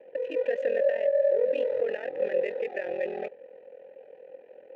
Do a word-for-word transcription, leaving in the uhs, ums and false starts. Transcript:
की प्रसन्नता है, वो भी कोणार्क मंदिर के प्रांगण में।